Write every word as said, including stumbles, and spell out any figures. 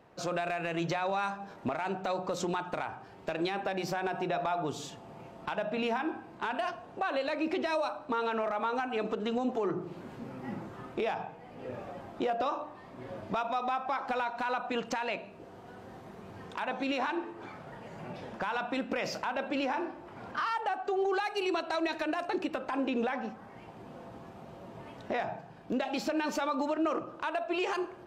saudara dari Jawa merantau ke Sumatera, ternyata di sana tidak bagus. Ada pilihan? Ada, balik lagi ke Jawa. Mangan orang mangan, yang penting ngumpul. Iya, iya toh. Bapak-bapak kalah kalah pil caleg, ada pilihan. Kalah pilpres, ada pilihan. Ada, tunggu lagi lima tahun yang akan datang kita tanding lagi. Ya, tidak disenang sama gubernur, ada pilihan.